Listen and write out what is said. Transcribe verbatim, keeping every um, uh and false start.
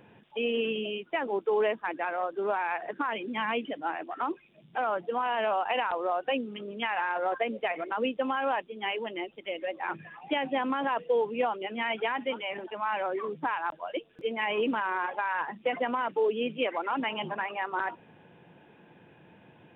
ဒီတက်ကိုတိုးတဲ့ခါကျတော့သူတို့ကအခါကြီးအများကြီးဖြစ်သွားတယ်ပေါ့နော်အဲ့တော့ကျမကတော့အဲ့ဒါကိုတော့တိတ်မညံ့တာတော့တိတ်မကြိုက်ဘူးနောက်ပြီးကျမတို့ကပညာရေးဝန်ထမ်းဖြစ်တဲ့အတွက်ကြောင့်ဆရာဆရာမကပို့ပြီးတော့များများရတင်တယ်လို့ကျမကတော့ယူဆတာပေါ့လေပညာရေးမှာကဆရာဆရာမကပို့ရေးကြည့်ရပေါ့နော်နိုင်ငံတကာနိုင်ငံမှာ